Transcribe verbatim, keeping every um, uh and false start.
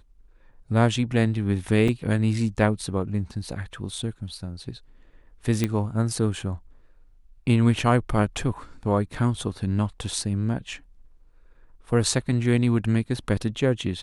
largely blended with vague or uneasy doubts about Linton's actual circumstances, physical and social, in which I partook, though I counselled him not to say much. For a second journey would make us better judges,